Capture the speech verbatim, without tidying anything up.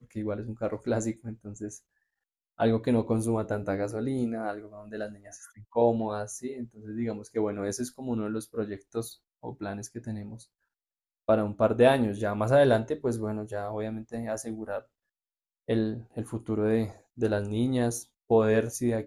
porque igual es un carro clásico, entonces algo que no consuma tanta gasolina, algo donde las niñas estén cómodas, ¿sí? Entonces digamos que bueno, ese es como uno de los proyectos o planes que tenemos para un par de años. Ya más adelante, pues bueno, ya obviamente asegurar el, el futuro de, de las niñas, poder, si de aquí